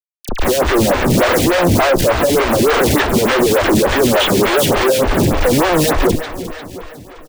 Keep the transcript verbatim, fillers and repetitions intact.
Se hace una comparación a alcanzar el mayor registro de medios de afiliación a la Seguridad Social en un mes.